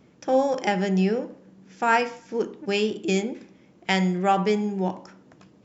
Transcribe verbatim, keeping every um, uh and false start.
Toh Avenue five Footway Inn and Robin Walk